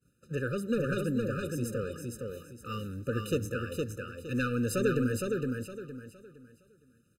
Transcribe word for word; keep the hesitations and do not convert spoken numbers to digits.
That her husband, no, her husband no, dies. He's still, he's still, um, but her kids died. Her kids died. And now in this other dimension, other dimension, other dimension, other dimension.